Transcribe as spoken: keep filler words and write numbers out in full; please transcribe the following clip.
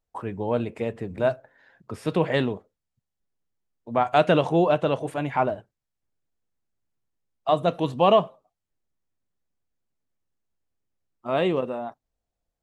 مخرج وهو اللي كاتب، لا قصته حلوه. وبعد قتل اخوه، قتل اخوه في انهي حلقه؟ قصدك كزبره؟ ايوه ده.